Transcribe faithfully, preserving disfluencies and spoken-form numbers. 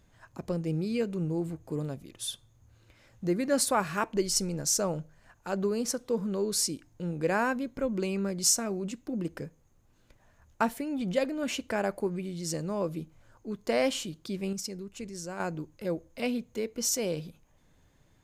a pandemia do novo coronavírus. Devido à sua rápida disseminação, a doença tornou-se um grave problema de saúde pública. A fim de diagnosticar a covid dezenove, o teste que vem sendo utilizado é o R T P C R.